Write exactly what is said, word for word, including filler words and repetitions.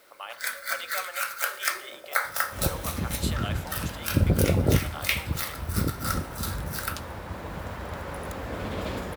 for mig. Og det gør man ikke, fordi det ikke lukker karakteren i fokus. Det er ikke bekvemt, der er i fokus.